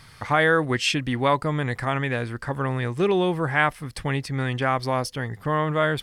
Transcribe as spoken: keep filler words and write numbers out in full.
higher, which should be welcome in an economy that has recovered only a little over half of twenty-two million jobs lost during the coronavirus